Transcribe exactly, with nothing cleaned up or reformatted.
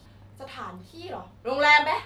สถานที่เหรอโรงแรมไหม